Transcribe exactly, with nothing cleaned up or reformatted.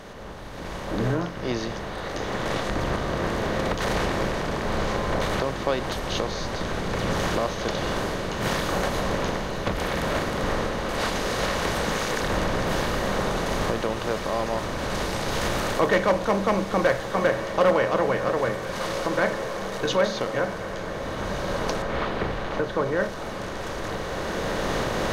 Yeah. Easy. Don't fight, just blast it. I don't have armor. Okay, come, come, come, come back, come back. Other way, other way, other way. Come back. This way? Yes, sir. Yeah. Let's go here.